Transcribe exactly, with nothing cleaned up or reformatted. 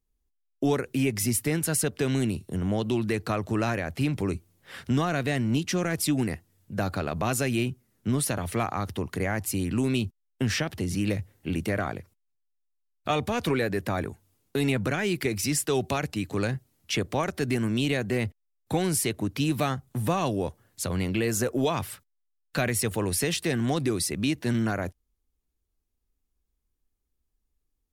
Ori existența săptămânii în modul de calculare a timpului nu ar avea nicio rațiune dacă la baza ei nu s-ar afla actul creației lumii în șapte zile literale. Al patrulea detaliu. În ebraică există o particulă ce poartă denumirea de consecutiva vauo, sau în engleză waf, care se folosește în mod deosebit în narativ.